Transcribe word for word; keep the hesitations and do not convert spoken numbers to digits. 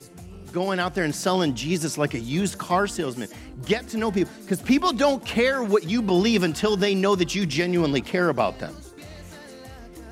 going out there and selling Jesus like a used car salesman. Get to know people, because people don't care what you believe until they know that you genuinely care about them.